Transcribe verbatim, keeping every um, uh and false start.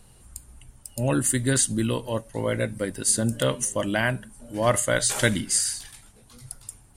All figures below are provided by the Center for Land Warfare Studies.